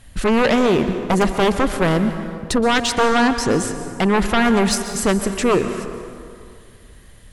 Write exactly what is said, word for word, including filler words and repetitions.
for your aid as a faithful friend to watch their lapses and refine their sense of truth.